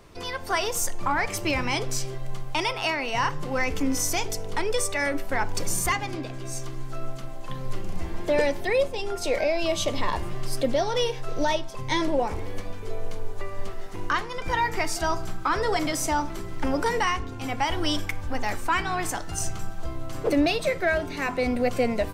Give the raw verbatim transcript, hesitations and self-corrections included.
I need to place our experiment in an area where it can sit undisturbed for up to seven days. There are three things your area should have: stability, light, and warmth. I'm going to put our crystal on the windowsill, and we'll come back in about a week with our final results. The major growth happened within the